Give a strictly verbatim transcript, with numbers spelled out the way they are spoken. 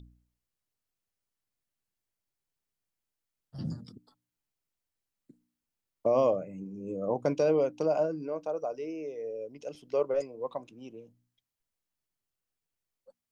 اه يعني هو كان طلع طلع قال ان هو اتعرض عليه مئة ألف دولار، باين رقم كبير يعني.